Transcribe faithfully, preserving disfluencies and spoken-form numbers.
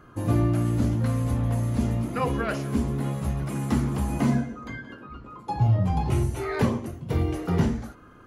No pressure.